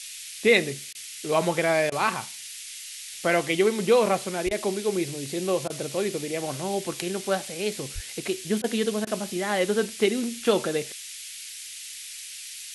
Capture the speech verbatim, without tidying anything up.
¿Entiendes? Lo vamos a quedar de baja. Pero que yo, yo razonaría conmigo mismo diciendo, o sea, entre todos diríamos, no, porque él no puede hacer eso. Es que yo sé que yo tengo esa capacidad. Entonces sería un choque de